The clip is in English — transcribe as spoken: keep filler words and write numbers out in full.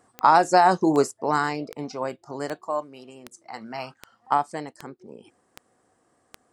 Azza, who was blind, enjoyed political meetings and may often accompany.